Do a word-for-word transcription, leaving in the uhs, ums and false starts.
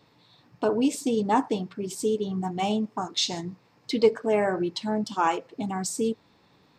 But we see nothing preceding the main function to declare a return type in our C